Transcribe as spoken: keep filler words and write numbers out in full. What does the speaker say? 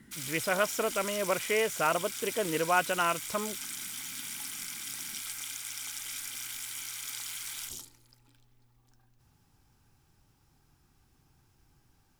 द्विसहस्रतमे वर्षे सार्वत्रिकनिर्वाचनार्थं